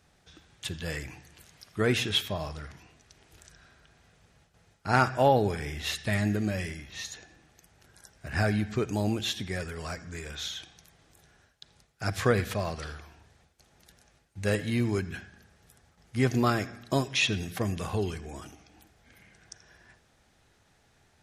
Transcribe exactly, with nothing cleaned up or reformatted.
today. Gracious Father, I always stand amazed at how you put moments together like this. I pray, Father, that you would give my unction from the Holy One